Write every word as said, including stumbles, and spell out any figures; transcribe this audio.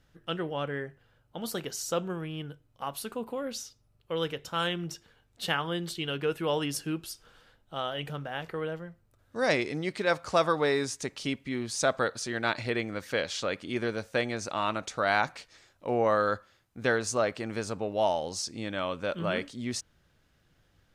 underwater, almost like a submarine obstacle course or like a timed challenge, you know, go through all these hoops uh, and come back or whatever. Right. And you could have clever ways to keep you separate so you're not hitting the fish. Like either the thing is on a track or there's like invisible walls, you know, that mm-hmm. like you